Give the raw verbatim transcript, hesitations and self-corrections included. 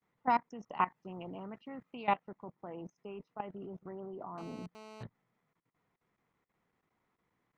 practiced acting in amateur theatrical plays staged by the Israeli Army.